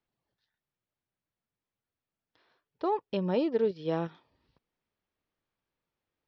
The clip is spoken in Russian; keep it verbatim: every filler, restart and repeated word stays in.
Том и мои друзья.